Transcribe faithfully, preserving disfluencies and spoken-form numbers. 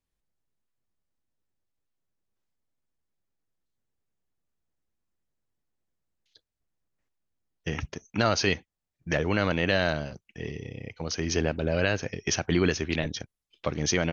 Este, no, sí, de alguna manera, eh, ¿cómo se dice la palabra? Se- Esas películas se financian, porque encima no